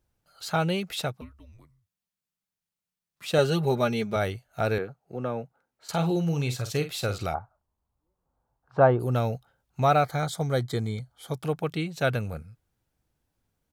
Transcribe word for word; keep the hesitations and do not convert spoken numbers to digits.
सानै फिसाफोर दंमोन। फिसाजो भबानी बाई आरो उनाव शाहू मुंनि सासे फिसाज्ला, जाय उनाव माराठा साम्रायजोनि छत्रपति जादोंमोन।